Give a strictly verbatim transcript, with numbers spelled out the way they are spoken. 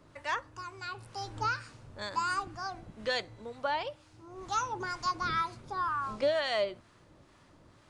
Karnataka. Uh. Good. Good. Mumbai. Mumbai, Maharashtra. Good.